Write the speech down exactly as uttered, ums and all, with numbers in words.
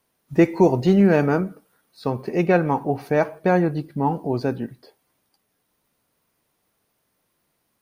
Des cours d'inuemum sont également offerts périodiquement aux adultes.